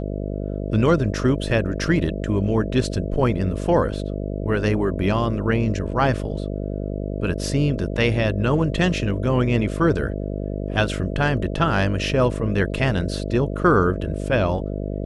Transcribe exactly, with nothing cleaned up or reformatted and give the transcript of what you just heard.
The Northern troops had retreated to a more distant point in the forest, where they were beyond the range of rifles, but it seemed that they had no intention of going any further, as from time to time a shell from their cannons still curved and fell